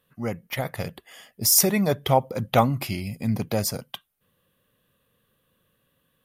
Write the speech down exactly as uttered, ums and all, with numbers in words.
red jacket is sitting atop a donkey in the desert.